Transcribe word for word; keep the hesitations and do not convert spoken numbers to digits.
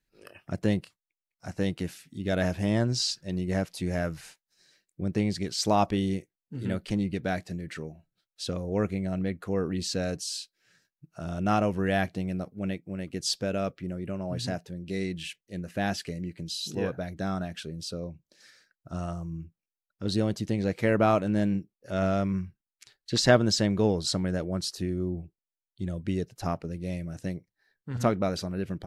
Yeah. I think, I think if you got to have hands and you have to have, when things get sloppy, mm-hmm. you know, can you get back to neutral? So working on mid-court resets, uh, not overreacting. And when it, when it gets sped up, you know, you don't always mm-hmm. have to engage in the fast game. You can slow yeah. it back down actually. And so, um, those are the only two things I care about. And then, um, just having the same goals, somebody that wants to, you know, be at the top of the game. I think mm-hmm. I talked about this on a different